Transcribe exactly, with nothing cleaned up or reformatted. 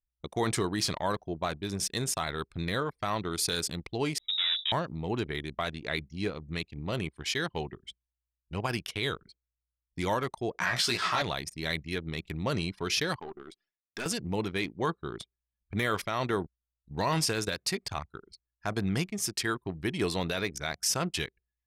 According to a recent article by Business Insider, Panera founder says employees aren't motivated by the idea of making money for shareholders. Nobody cares. The article actually highlights the idea of making money for shareholders doesn't motivate workers. Panera founder Ron says that TikTokers have been making satirical videos on that exact subject.